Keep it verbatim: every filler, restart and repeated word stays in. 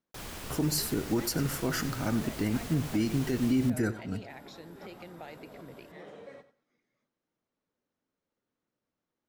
Zentrums für Ozeanforschung haben Bedenken wegen der Nebenwirkungen.